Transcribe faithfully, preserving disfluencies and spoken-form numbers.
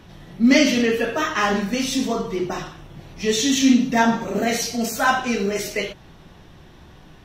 Mais je ne fais pas arriver sur votre débat. Je suis une dame responsable et respectée.